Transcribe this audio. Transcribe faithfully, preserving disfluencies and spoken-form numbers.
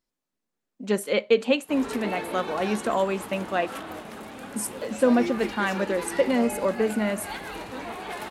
Just it it takes things to the next level. I used to always think, like, s so much of the time, whether it's fitness or business